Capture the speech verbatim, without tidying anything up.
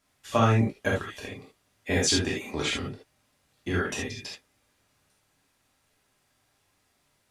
"Fine, everything," answered the Englishman, irritated.